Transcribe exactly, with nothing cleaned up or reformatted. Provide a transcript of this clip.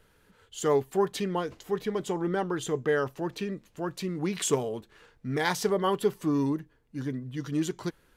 So fourteen months, fourteen months old, remember, so bear fourteen, fourteen weeks old, massive amounts of food. You can, you can use a click.